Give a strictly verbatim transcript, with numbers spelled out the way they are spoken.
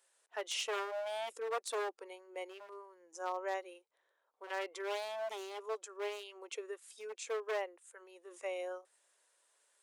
had shown me through its opening many moons already, when I dreamed the evil dream which of the future rent for me the veil.